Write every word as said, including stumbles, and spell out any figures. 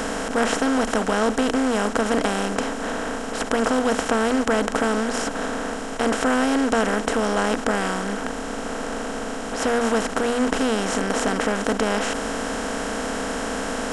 Brush them with the well-beaten yolk of an egg. Sprinkle with fine breadcrumbs and fry in butter to a light brown. Serve with green peas in the center of the dish.